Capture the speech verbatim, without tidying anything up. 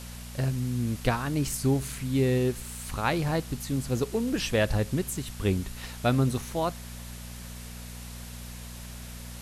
ähm, gar nicht so viel Freiheit bzw. Unbeschwertheit mit sich bringt, weil man sofort